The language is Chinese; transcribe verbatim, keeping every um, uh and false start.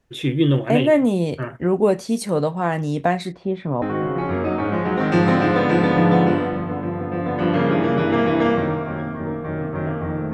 去运动完哎，那了以后，你嗯，如果踢球的话，你一般是踢什么？